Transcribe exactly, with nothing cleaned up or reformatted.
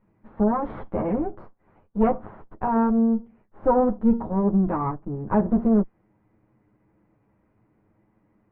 vorstellt, jetzt ähm, so die groben Daten, also beziehungsweise